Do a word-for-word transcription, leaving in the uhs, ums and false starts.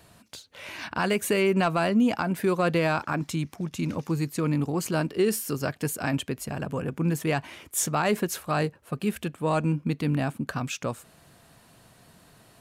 Alexei Nawalny, Anführer der Anti-Putin-Opposition in Russland, ist, so sagt es ein Speziallabor der Bundeswehr, zweifelsfrei vergiftet worden mit dem Nervenkampfstoff